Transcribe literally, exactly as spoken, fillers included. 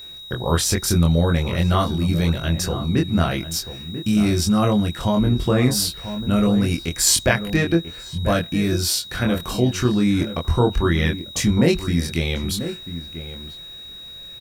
or six in the morning and not leaving until midnight is not only commonplace, not only expected, but is kind of culturally appropriate to make these games.